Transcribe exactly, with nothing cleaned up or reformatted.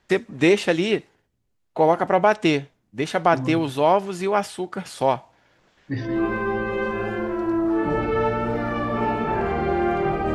Você deixa ali, coloca para bater. Deixa bater Uhum. os ovos e o açúcar só. Perfeito.